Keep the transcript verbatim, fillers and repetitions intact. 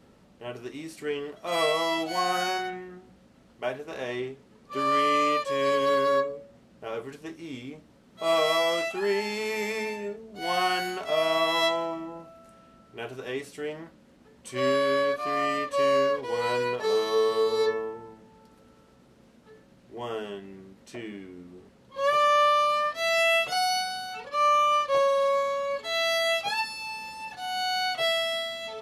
Now to the E string, oh, one. Back to the A, three, two. Now over to the E, oh, three, one, oh. Now to the A string, two, three, two, one, oh. One, two.